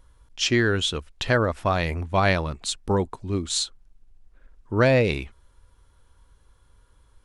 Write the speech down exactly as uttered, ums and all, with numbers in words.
Cheers of terrifying violence broke loose. "Ray!"